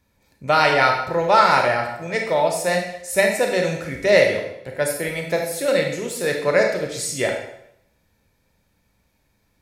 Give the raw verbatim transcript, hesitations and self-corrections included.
vai a provare alcune cose senza avere un criterio, perché la sperimentazione è giusta ed è corretto che ci sia.